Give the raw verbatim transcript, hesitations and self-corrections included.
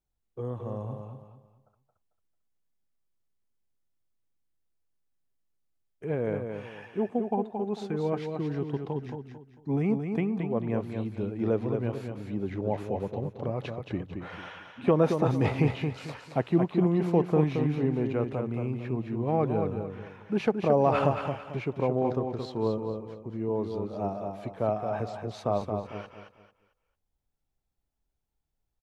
Aham. É, eu concordo com você. Eu acho que hoje eu tô tão len- tendo a minha vida e levando a minha vida de uma forma tão prática, Pedro, que honestamente, aquilo que não me for tangível imediatamente, eu digo, olha, deixa pra lá, deixa pra uma outra pessoa curiosa a a ficar responsável.